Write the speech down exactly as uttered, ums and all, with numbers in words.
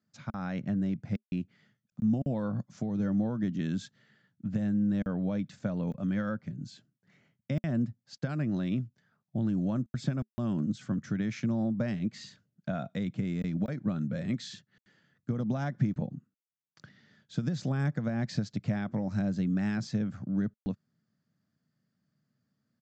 high and they pay more for their mortgages than their white fellow Americans. And stunningly, only one percent of loans from traditional banks, uh, aka white-run banks, go to black people. So this lack of access to capital has a massive ripple